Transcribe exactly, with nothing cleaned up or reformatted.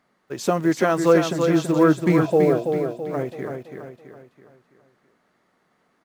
Some of your translations use the word behold right here.